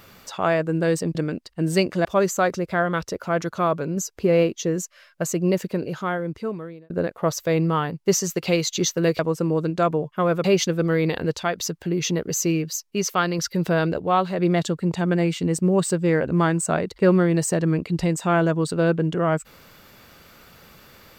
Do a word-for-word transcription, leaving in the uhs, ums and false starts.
It's higher than those in peptidement. And zinc polycyclic aromatic hydrocarbons, P A Hs, are significantly higher in pure marina than at Crossvein mine. This is the case due to the low levels are more than double. However, the location of the marina and the types of pollution it receives. These findings confirm that while heavy metal contamination is more severe at the mine site, pure marina sediment contains higher levels of urban-derived